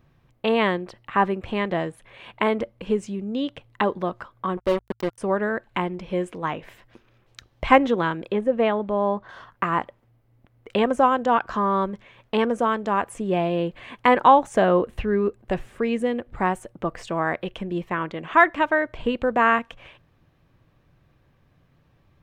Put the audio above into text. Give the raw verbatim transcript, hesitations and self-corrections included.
and having pandas, and his unique outlook on both the disorder and his life. Pendulum is available at amazon dot com, amazon dot c a, and also through the Friesen Press bookstore. It can be found in hardcover, paperback,